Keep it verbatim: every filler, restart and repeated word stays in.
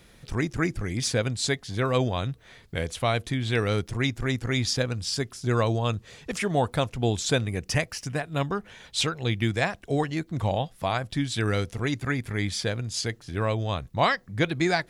three three three, seven six zero one. That's five two zero, three three three, seven six zero one. If you're more comfortable sending a text to that number, certainly do that, or you can call five two zero, three three three, seven six zero one. Mark, good to be back